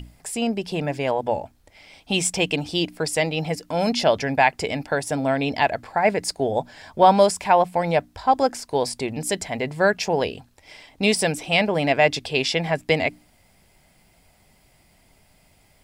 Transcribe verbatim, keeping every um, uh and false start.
vaccine became available. He's taken heat for sending his own children back to in-person learning at a private school, while most California public school students attended virtually. Newsom's handling of education has been a